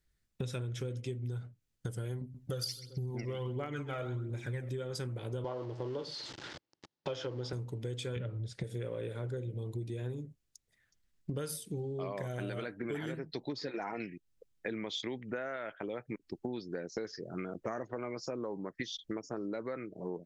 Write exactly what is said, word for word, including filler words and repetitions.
مثلا شويه جبنه، انت فاهم؟ بس وب- مم. وبعمل مع الحاجات دي بقى مثلا بعدها بعد ما اخلص اشرب مثلا كوبايه شاي او نسكافيه او اي حاجه اللي موجود يعني. بس وك اه، خلي بالك دي من قول الحاجات لي. الطقوس اللي عندي. المشروب ده خلي بالك من الطقوس، ده اساسي. انا تعرف انا مثلا لو ما فيش مثلا لبن او